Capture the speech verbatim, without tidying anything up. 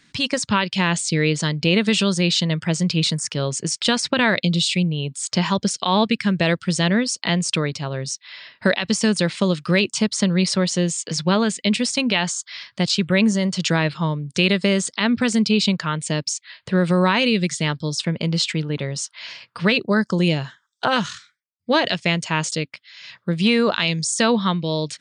Pika's podcast series on data visualization and presentation skills is just what our industry needs to help us all become better presenters and storytellers. Her episodes are full of great tips and resources, as well as interesting guests that she brings in to drive home data viz and presentation concepts through a variety of examples from industry leaders. Great work, Leah. Ugh, what a fantastic review. I am so humbled.